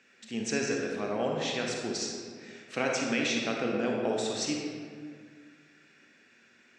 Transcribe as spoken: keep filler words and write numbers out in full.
științeze pe faraon și i-a spus: frații mei și tatăl meu au sosit.